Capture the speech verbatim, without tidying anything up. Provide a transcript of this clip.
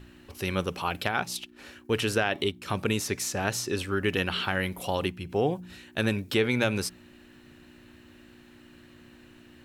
theme of the podcast, which is that a company's success is rooted in hiring quality people and then giving them this